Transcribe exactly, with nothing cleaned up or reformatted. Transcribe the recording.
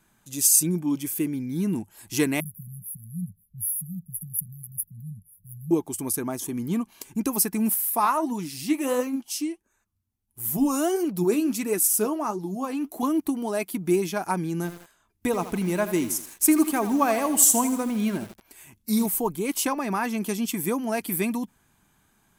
de símbolo de feminino, genérico, costuma ser mais feminino, então você tem um falo gigante voando em direção à lua enquanto o moleque beija a mina pela primeira vez, sendo que a lua é o sonho da menina. E o foguete é uma imagem que a gente vê o moleque vendo